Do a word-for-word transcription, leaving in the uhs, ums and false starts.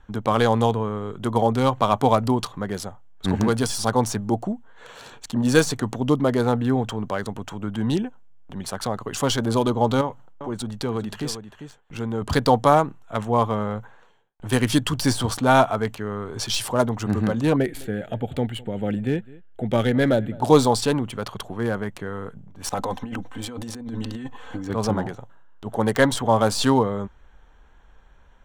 de parler en ordre de grandeur par rapport à d'autres magasins. Parce qu'on mmh. pourrait dire six cent cinquante, c'est beaucoup. Ce qu'il me disait, c'est que pour d'autres magasins bio, on tourne par exemple autour de deux mille, deux mille cinq cents. Une fois, j'ai des ordres de grandeur pour les auditeurs et auditrices. Je ne prétends pas avoir euh, vérifié toutes ces sources-là avec euh, ces chiffres-là, donc je ne mmh. peux pas le dire, mais c'est important plus pour avoir l'idée. Comparé même à des grosses anciennes où tu vas te retrouver avec euh, des cinquante mille ou plusieurs dizaines de milliers Exactement. Dans un magasin. Donc on est quand même sur un ratio... Euh,